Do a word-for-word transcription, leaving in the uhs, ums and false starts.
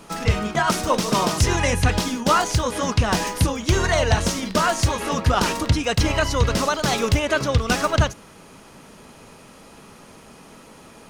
暮れに出すところじゅうねん先は焦燥感、そういう例らしい場所そうか、時が経過上と変わらないよデータ上の仲間たち